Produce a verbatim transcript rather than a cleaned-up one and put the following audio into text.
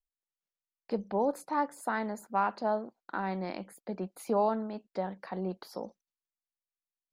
Geburtstag seines Vaters eine Expedition mit der "Calypso".